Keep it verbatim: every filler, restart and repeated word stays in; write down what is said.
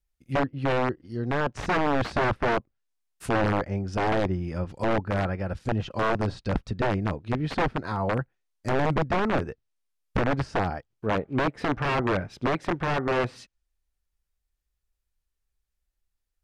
you're you're you're not setting yourself up for anxiety of, oh God, I got to finish all this stuff today. No, give yourself an hour and then be done with it. Put it aside. Right. Make some progress. Make some progress.